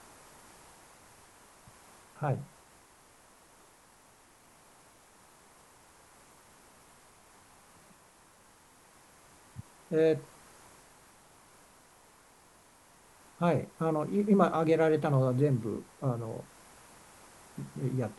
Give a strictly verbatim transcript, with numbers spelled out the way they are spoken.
はい。えーはい。あの、い今挙げられたのは全部、あの、やっ